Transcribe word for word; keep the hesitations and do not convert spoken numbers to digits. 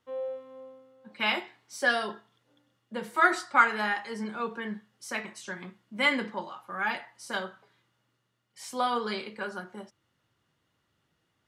Okay, so the first part of that is an open second string, then the pull off, all right? So slowly it goes like this.